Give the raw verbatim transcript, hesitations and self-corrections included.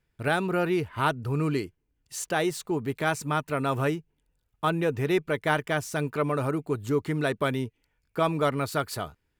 राम्ररी हात धुनुले स्टाइसको विकास मात्र नभई अन्य धेरै प्रकारका सङ्क्रमणहरूको जोखिमलाई पनि कम गर्न सक्छ।